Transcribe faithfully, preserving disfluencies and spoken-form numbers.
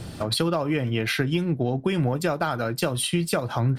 修道院也是英国规模较大的教区教堂